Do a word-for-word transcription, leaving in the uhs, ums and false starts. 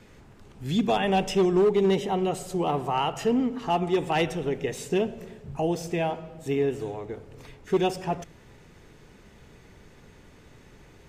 Wie bei einer Theologin nicht anders zu erwarten, haben wir weitere Gäste aus der Seelsorge. Für das Katholische